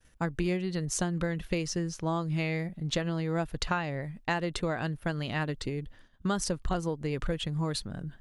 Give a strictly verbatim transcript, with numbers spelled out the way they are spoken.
Our bearded and sunburned faces, long hair, and generally rough attire, added to our unfriendly attitude, must have puzzled the approaching horsemen.